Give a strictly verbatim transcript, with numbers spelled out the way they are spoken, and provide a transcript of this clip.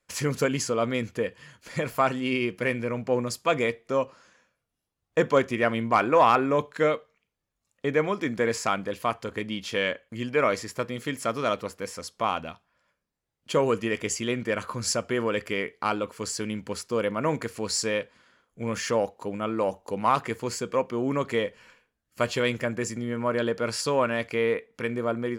tenuto lì solamente per fargli prendere un po' uno spaghetto, e poi tiriamo in ballo Alloc, ed è molto interessante il fatto che dice Gilderoy sei stato infilzato dalla tua stessa spada. Ciò vuol dire che Silente era consapevole che Alloc fosse un impostore, ma non che fosse uno sciocco, un allocco, ma che fosse proprio uno che faceva incantesimi di memoria alle persone, che prendeva il merito